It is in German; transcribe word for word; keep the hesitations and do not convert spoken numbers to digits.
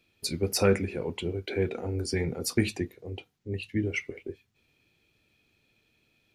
über zeitliche Autorität angesehen als richtig und nicht widersprüchlich.